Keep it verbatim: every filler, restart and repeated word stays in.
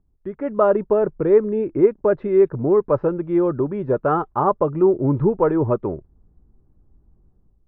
Ticket બારી પર પ્રેમની એક પછી એક મૂળ પસંદગીઓ ડૂબી જતાં આ પગલું ઊંધું પડ્યું હતું.